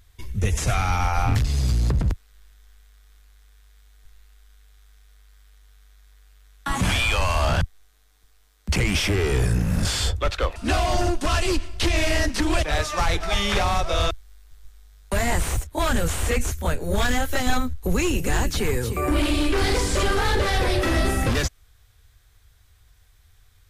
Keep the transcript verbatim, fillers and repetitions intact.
Better. Stations. Let's go. Nobody can do it. That's right, we are the West one oh six point one F M. We got you. We wish you a Merry Christmas. Yes.